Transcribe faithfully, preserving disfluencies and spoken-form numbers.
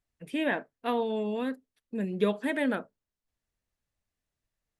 ที่แบบเอาเหมือนยกให้เป็นแบบ